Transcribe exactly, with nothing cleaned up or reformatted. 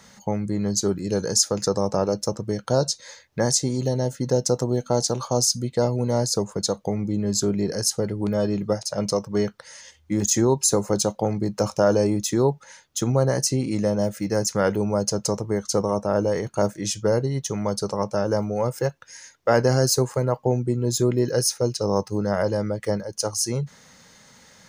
قم بالنزول إلى الأسفل، تضغط على التطبيقات، نأتي إلى نافذة التطبيقات الخاص بك. هنا سوف تقوم بالنزول للأسفل هنا للبحث عن تطبيق يوتيوب، سوف تقوم بالضغط على يوتيوب، ثم نأتي إلى نافذة معلومات التطبيق، تضغط على إيقاف إجباري ثم تضغط على موافق. بعدها سوف نقوم بالنزول للأسفل، تضغط هنا على مكان التخزين،